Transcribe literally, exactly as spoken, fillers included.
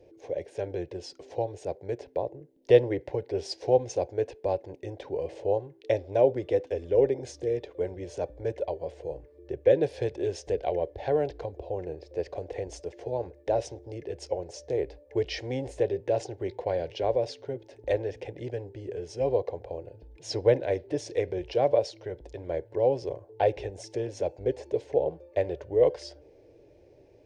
for example, this form submit button. Then we put this form submit button into a form, and now we get a loading state when we submit our form. The benefit is that our parent component that contains the form doesn't need its own state, which means that it doesn't require JavaScript, and it can even be a server component. So when I disable JavaScript in my browser, I can still submit the form and it works.